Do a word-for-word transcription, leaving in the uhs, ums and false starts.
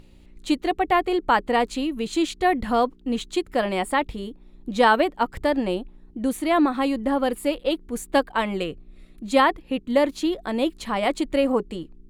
चित्रपटातील पात्राची विशिष्ट ढब निश्चित करण्यासाठी जावेद अख्तरने दुसऱ्या महायुद्धावरचे एक पुस्तक आणले, ज्यात हिटलरची अनेक छायाचित्रे होती.